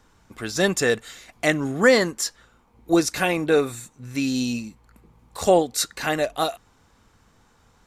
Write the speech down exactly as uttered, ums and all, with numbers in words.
presented, and Rent was kind of the cult kind of uh,